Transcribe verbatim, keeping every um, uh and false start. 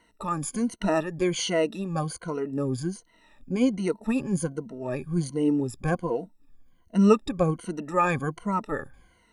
Constance patted their shaggy, mouse-colored noses, made the acquaintance of the boy, whose name was Beppo, and looked about for the driver proper.